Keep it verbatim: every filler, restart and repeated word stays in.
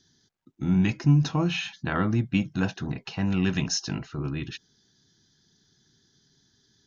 McIntosh narrowly beat left winger Ken Livingstone for the leadership.